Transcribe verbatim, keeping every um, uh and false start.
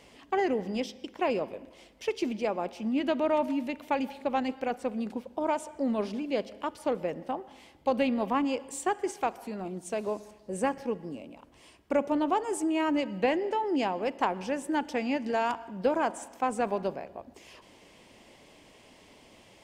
ale również i krajowym, przeciwdziałać niedoborowi wykwalifikowanych pracowników oraz umożliwiać absolwentom podejmowanie satysfakcjonującego zatrudnienia. Proponowane zmiany będą miały także znaczenie dla doradztwa zawodowego.